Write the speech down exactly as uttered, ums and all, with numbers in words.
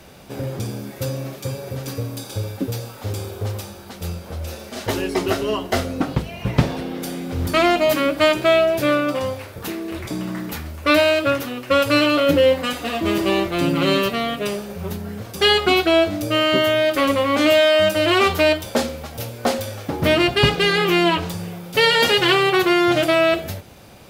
This is a bit long.